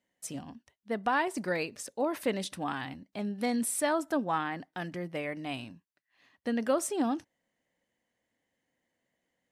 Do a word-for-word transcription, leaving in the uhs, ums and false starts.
that buys grapes or finished wine and then sells the wine under their name. The negociant